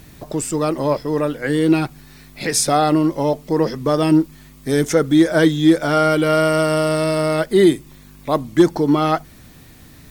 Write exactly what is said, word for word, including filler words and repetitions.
كسوغان أو حور العين حسان أو قرح بدن فبأي آلاء ربكما